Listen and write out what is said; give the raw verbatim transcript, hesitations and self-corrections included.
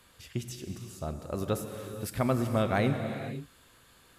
Richtig interessant. Also das, das kann man sich mal rein